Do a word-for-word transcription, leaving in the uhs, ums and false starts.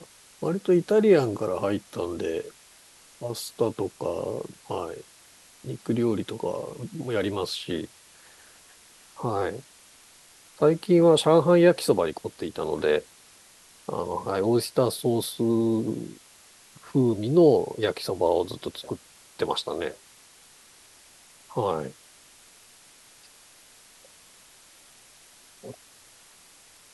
割とイタリアンから入ったんで、パスタとか、はい。肉料理とかもやりますし、はい。最近は上海焼きそばに凝っていたので、あの、はい、オイスターソース風味の焼きそばをずっと作ってましたね。はい。